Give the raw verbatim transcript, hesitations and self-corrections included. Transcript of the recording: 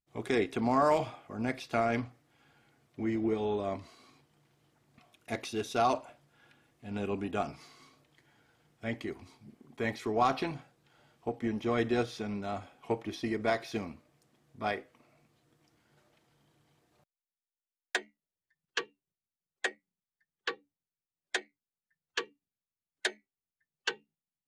Okay, tomorrow or next time we will um, X this out and it'll be done. Thank you. Thanks for watching. Hope you enjoyed this, and uh, hope to see you back soon. Bye.